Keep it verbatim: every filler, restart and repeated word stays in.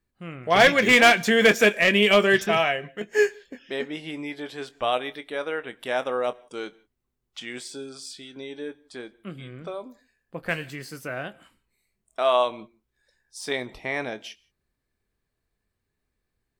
Hmm. Why would he not do this at any other time? Maybe he needed his body together to gather up the juices he needed to mm-hmm. eat them. What kind of juice is that? Um, Santanage.